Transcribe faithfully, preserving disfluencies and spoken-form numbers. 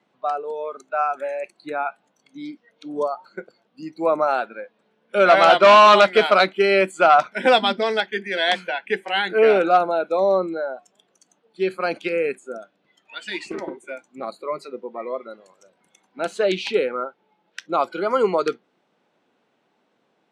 balorda vecchia di tua, di tua madre. Eh, la, eh, Madonna, la Madonna, che franchezza! Eh, la Madonna, che diretta, che franca! Eh, la Madonna, che franchezza! Ma sei stronza? No, stronza dopo balorda no. Dai. Ma sei scema? No, troviamone un modo...